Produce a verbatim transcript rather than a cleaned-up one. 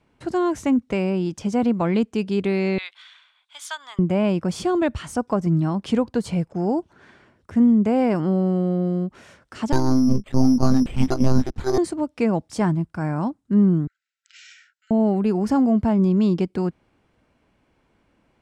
초등학생 때 이 제자리 멀리뛰기를 했었는데 이거 시험을 봤었거든요. 기록도 재고. 근데 어, 가장 좋은 거는 계속 연습하는 수밖에 없지 않을까요? 음. 어, 우리 오삼공팔 님이 이게 또